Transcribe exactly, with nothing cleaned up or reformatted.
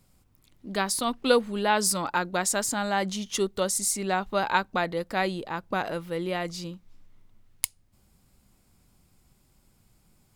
Gasɔ kple ʋu la zɔ agbasasa la dzi tso tɔsisi la ƒe akpa ɖeka yi akpa evelia dzi.